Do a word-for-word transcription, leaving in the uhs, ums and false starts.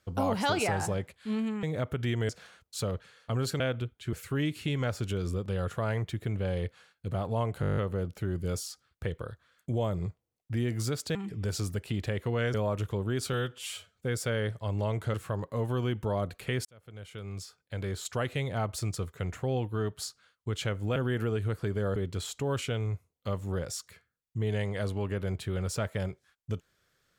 the box oh, hell that yeah. says like mm-hmm. epidemics. So I'm just going to add to three key messages that they are trying to convey about long COVID through this paper. One, the existing, mm-hmm. this is the key takeaway, theological research, they say, on long COVID from overly broad case definitions and a striking absence of control groups, which have led, read really quickly, there are a distortion of risk, meaning, as we'll get into in a second, the